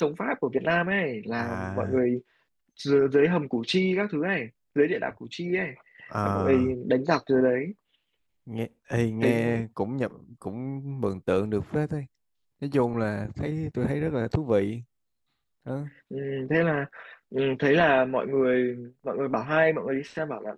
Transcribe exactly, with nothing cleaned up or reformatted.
chống Pháp của Việt Nam ấy, là mọi À, người dưới, dưới hầm Củ Chi các thứ này, dưới địa đạo Củ Chi ấy, là mọi ờ, người đánh giặc dưới đấy. nghe ê, Thế nghe cũng nhập cũng mường tượng được phết đấy. Nói chung là thấy tôi thấy rất là thú vị đó. ừ, thế là ừ, thấy là mọi người mọi người bảo hay, mọi người đi xem bảo là